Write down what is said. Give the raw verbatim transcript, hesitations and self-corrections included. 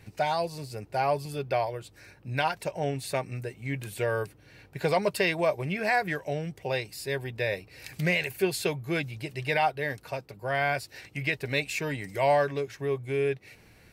thousands and thousands of dollars not to own something that you deserve. Because I'm going to tell you what, when you have your own place every day, man, it feels so good. You get to get out there and cut the grass. You get to make sure your yard looks real good.